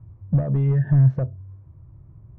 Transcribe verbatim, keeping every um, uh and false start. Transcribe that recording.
បាបៀ ห้าสิบ